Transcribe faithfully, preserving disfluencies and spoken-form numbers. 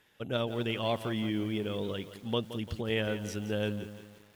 whatnot, where they offer you, you know, like monthly plans, and then